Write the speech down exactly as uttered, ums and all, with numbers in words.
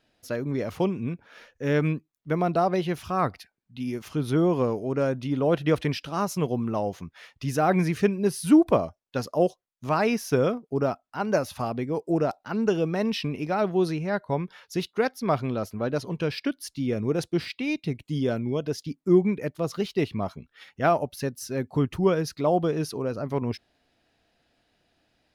sei irgendwie erfunden. Ähm, wenn man da welche fragt, die Friseure oder die Leute, die auf den Straßen rumlaufen, die sagen, sie finden es super, dass auch Weiße oder andersfarbige oder andere Menschen, egal wo sie herkommen, sich Dreads machen lassen, weil das unterstützt die ja nur, das bestätigt die ja nur, dass die irgendetwas richtig machen. Ja, ob es jetzt äh, Kultur ist, Glaube ist oder es einfach nur